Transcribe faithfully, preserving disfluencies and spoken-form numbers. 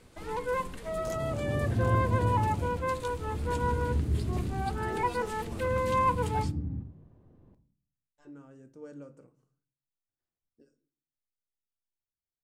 Ah, no, yo tuve el otro.